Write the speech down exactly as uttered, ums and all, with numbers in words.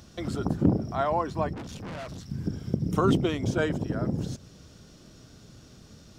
Things that I always like to stress. First being safety. I've